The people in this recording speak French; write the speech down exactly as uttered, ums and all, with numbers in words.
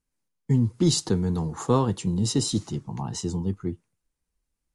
Une piste menant au fort est une nécessité pendant la saison des pluies.